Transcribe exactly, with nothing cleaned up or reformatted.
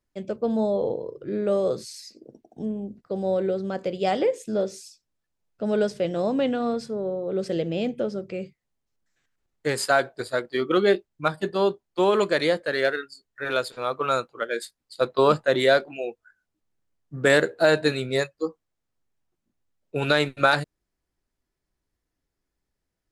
Siento como los, mm, como los materiales, los, como los fenómenos o los elementos o qué. Exacto, exacto. Yo creo que más que todo, todo lo que haría estaría re- relacionado con la naturaleza. O sea, todo estaría como ver a detenimiento una imagen